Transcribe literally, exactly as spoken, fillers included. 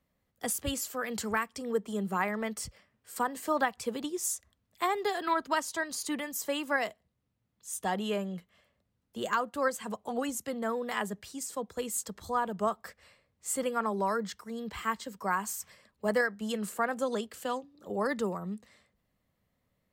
a space for interacting with the environment, fun-filled activities, and a Northwestern student's favorite, studying. The outdoors have always been known as a peaceful place to pull out a book, sitting on a large green patch of grass, whether it be in front of the Lakeville or a dorm.